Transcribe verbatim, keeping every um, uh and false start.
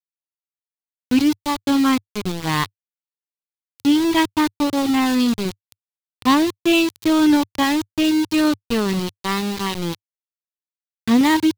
ふるさと祭りは、新型コロナウイルス感染症の感染状況に鑑み、花火